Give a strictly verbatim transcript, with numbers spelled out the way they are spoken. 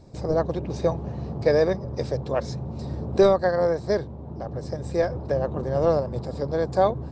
de la Constitución que deben efectuarse. Tengo que agradecer la presencia de la Coordinadora de la Administración del Estado,